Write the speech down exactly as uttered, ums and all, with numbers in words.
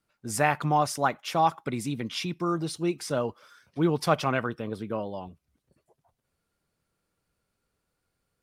Zach Moss like chalk, but he's even cheaper this week. So we will touch on everything as we go along.